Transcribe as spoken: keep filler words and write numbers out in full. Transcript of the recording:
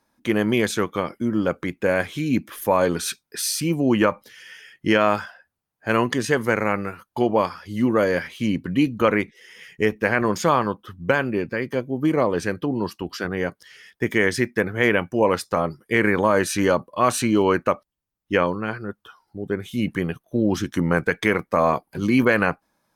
mies, joka ylläpitää Heap-Files-sivuja, ja hän onkin sen verran kova Uriah Heep-diggari, että hän on saanut bändiltä ikään kuin virallisen tunnustuksen ja tekee sitten heidän puolestaan erilaisia asioita, ja on nähnyt muuten Heapin kuusikymmentä kertaa livenä.